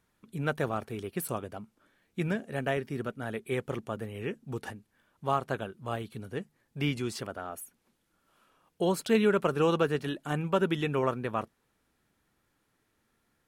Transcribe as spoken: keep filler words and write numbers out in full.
ഇന്നത്തെ വാർത്തയിലേക്ക് സ്വാഗതം. ഇന്ന് രണ്ടായിരത്തി ഇരുപത്തിനാല് ഏപ്രിൽ പതിനേഴ് ബുധൻ. വാർത്തകൾ വായിക്കുന്നത് ദിജു ശിവദാസ്. ഓസ്ട്രേലിയയുടെ പ്രതിരോധ ബജറ്റിൽ അൻപത് ബില്യൺ ഡോളറിന്റെ